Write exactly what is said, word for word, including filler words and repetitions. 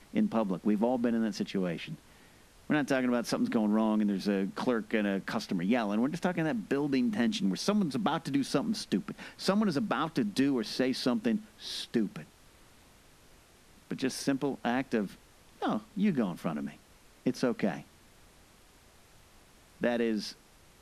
in public. We've all been in that situation. We're not talking about something's going wrong and there's a clerk and a customer yelling. We're just talking that building tension where someone's about to do something stupid. Someone is about to do or say something stupid. But just simple act of, no, you go in front of me. It's okay. That is